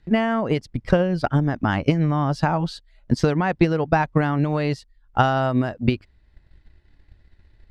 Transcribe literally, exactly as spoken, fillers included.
Now it's because I'm at my in-laws' house, and so there might be a little background noise. Um, because